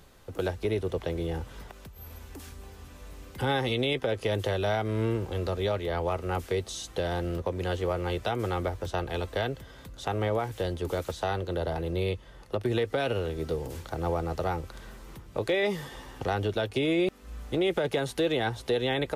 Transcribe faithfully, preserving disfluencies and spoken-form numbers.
sebelah kiri tutup tangkinya. Nah, ini bagian dalam interior ya, warna beige dan kombinasi warna hitam menambah kesan elegan, kesan mewah, dan juga kesan kendaraan ini lebih lebar gitu karena warna terang. Oke, lanjut lagi. Ini bagian setir ya, setirnya ini